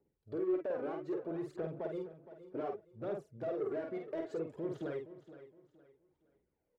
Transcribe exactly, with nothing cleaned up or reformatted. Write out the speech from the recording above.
दुईवटा राज्य police company र दस दल र्यापिड एक्सन फोर्सलाई